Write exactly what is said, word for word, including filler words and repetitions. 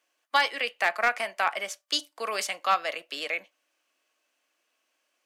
Vai yrittääkö rakentaa edes pikkuruisen kaveripiirin?